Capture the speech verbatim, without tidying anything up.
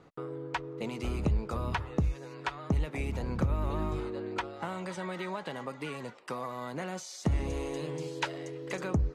Tinitigan ko, nilapitan ko, hanggang sa may diwata na pagdinat ko. Nalasing kagabi